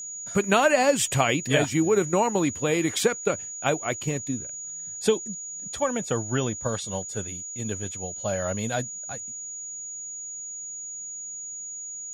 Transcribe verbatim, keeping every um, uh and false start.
but not as tight yeah. as you would have normally played, except the, I, I can't do that. So tournaments are really personal to the individual player. I mean, I, I